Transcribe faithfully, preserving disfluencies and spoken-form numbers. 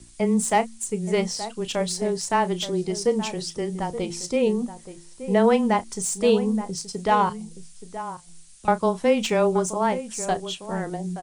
Insects exist which are so savagely disinterested that they sting, knowing that to sting is to die. Barkilphedro was like such vermin.